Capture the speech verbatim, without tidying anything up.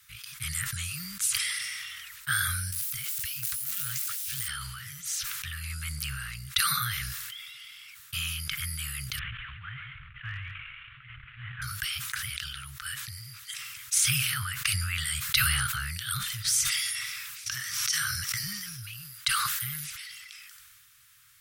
And that means um, that people like flowers bloom in their own time and in their individual way. So unpack that a little bit and see how it can relate to our own lives. But um, in the meantime,